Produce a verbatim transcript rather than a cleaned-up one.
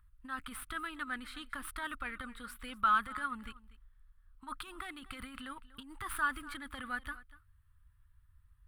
నాకిష్టమైన మనిషి కష్టాలు పడటం చూస్తే బాధగా ఉంది. ముఖ్యంగా నీ కెరీర్లో ఇంత సాధించిన తరువాత.